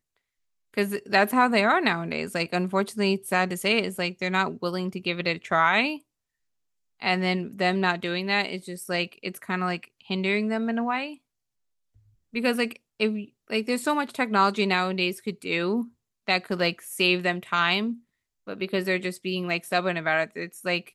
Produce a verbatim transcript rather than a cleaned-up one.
Because that's how they are nowadays. Like, unfortunately, it's sad to say, it's like they're not willing to give it a try. And then them not doing that is just like, it's kind of like hindering them in a way. Because, like, if, like, there's so much technology nowadays could do that could, like, save them time. But because they're just being, like, stubborn about it, it's like,